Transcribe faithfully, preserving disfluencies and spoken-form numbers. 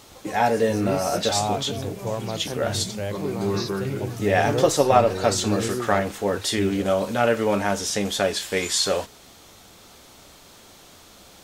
We added in uh, adjustable G-Rest. Yeah, and plus a lot of customers were crying for it too. You know, not everyone has the same size face, so